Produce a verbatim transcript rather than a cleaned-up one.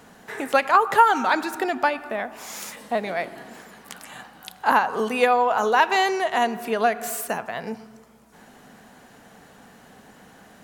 He's like, I'll come. I'm just going to bike there. Anyway, uh, Leo, eleven, and Felix, seven.